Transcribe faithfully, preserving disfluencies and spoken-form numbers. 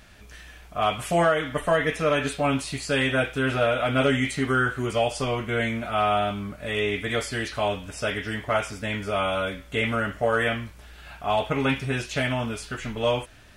Uh, before I before I get to that, I just wanted to say that there's a, another YouTuber who is also doing um, a video series called the Sega Dream Quest. His name's uh, Gamer Emporium. I'll put a link to his channel in the description below.